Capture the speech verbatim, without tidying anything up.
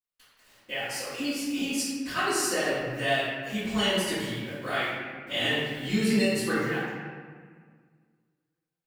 Yeah, so he's he's kind of said that he plans to keep it, right? And using it in springtime.